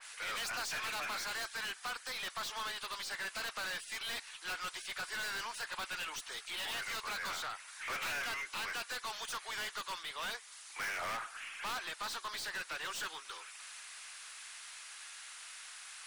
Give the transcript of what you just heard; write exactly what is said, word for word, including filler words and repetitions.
En esta semana pasaré a hacer el parte y le paso un momentito con mi secretaria para decirle las notificaciones de denuncia que va a tener usted. Y le voy a decir otra cosa. Ándate con mucho cuidadito conmigo, ¿eh? Venga, va. Va, le paso con mi secretaria, un segundo.